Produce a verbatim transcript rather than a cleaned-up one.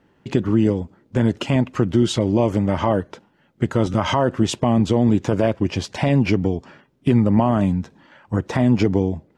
make it real, then it can't produce a love in the heart, because the heart responds only to that which is tangible in the mind, or tangible